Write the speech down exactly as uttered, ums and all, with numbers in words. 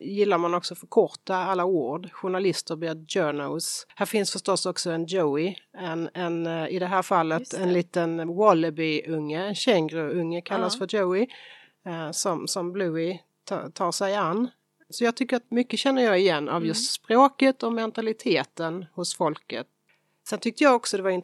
gillar man också förkorta alla ord. Journalister blir journos. Här finns förstås också en Joey. En, en, i det här fallet det. en liten wallaby-unge. En känguru-unge kallas ja. för Joey. Eh, som, som Bluey ta, tar sig an. Så jag tycker att mycket känner jag igen av just mm. språket och mentaliteten hos folket. Sen tyckte jag också det var